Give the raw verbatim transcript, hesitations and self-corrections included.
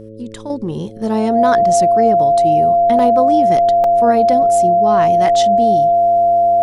You told me that I am not disagreeable to you, and I believe it, for I don't see why that should be.